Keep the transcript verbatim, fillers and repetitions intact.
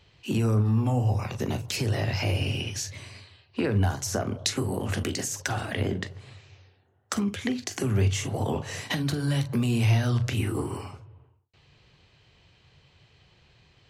You're more than a killer, Hayes. You're not some tool to be discarded. Complete the ritual and let me help you.